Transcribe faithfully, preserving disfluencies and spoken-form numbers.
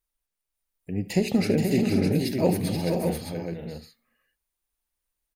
Wenn die technische Entwicklung nicht aufzuhalten ist,